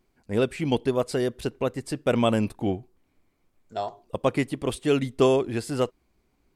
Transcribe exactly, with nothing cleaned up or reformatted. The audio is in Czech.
Nejlepší motivace je předplatit si permanentku. No. A pak je ti prostě líto, že si za